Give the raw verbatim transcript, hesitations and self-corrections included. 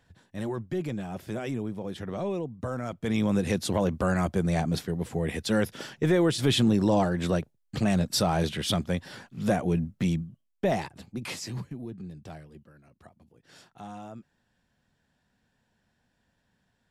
and it were big enough, and, you know, we've always heard about, oh, it'll burn up anyone that hits, will probably burn up in the atmosphere before it hits Earth. If they were sufficiently large, like planet-sized or something, that would be bad, because it, it wouldn't entirely burn up, probably. Um,